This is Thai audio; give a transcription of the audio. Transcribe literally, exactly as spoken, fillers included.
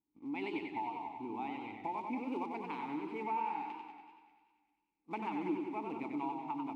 ไม่ละเอียดพอหรือว่ายังไงเพราะว่าพี่รู้สึกว่าปัญหามันไม่ใช่ว่าปัญหามันอยู่ว่าเหมือนกับน้องทำแบบ